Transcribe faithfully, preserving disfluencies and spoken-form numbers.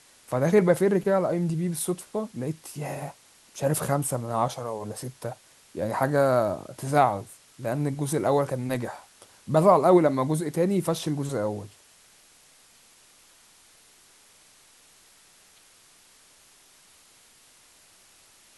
فداخل بفر كده على اي ام دي بي بالصدفه، لقيت ياه، مش عارف خمسة من عشرة ولا ستة. يعني حاجة تزعل، لأن الجزء الأول كان ناجح. بزعل أوي لما جزء تاني يفشل جزء أول.